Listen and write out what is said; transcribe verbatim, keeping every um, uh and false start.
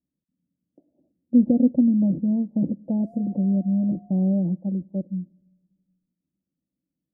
Dicha recomendación fue aceptada por el Gobierno del Estado de Baja California.